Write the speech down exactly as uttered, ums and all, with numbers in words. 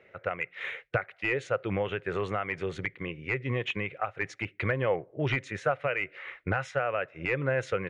Taktiež sa tu môžete zoznámiť so zvykmi jedinečných afrických kmeňov, užiť si safari, nasávať jemné slnečné